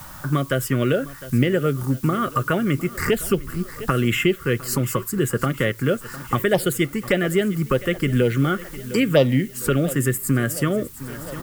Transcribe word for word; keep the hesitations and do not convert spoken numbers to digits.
augmentation-là, mais le regroupement a quand même été très surpris par les chiffres qui sont sortis de cette enquête-là. En fait, la Société canadienne d'hypothèques et de logement évalue, selon ses estimations,